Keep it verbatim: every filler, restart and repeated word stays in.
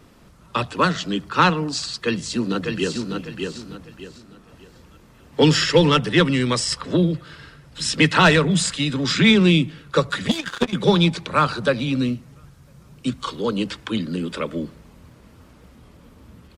Отважный Карл скользил над бездной. Он шел на древнюю Москву, взметая русские дружины, как вихрь гонит прах долины и клонит пыльную траву.